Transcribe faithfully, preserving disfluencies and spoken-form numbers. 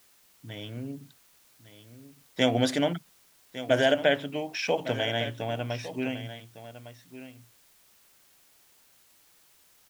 Nem nem tem algumas que não tem mas era perto do show também, né, então era mais seguro ainda.